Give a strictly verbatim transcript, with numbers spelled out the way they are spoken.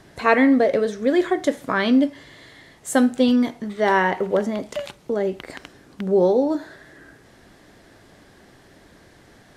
pattern, but it was really hard to find something that wasn't like wool.